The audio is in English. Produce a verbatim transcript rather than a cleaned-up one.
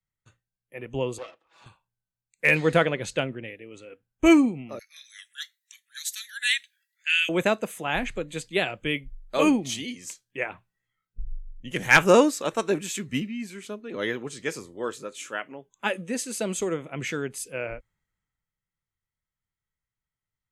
and it blows up. And we're talking like a stun grenade. It was a boom. Uh, oh, a real, a real stun grenade? Uh, without the flash, but just, yeah, a big oh, boom. Oh, jeez. Yeah. You can have those? I thought they would just shoot B Bs or something, which I guess is worse. That's shrapnel. I, this is some sort of, I'm sure it's... Uh,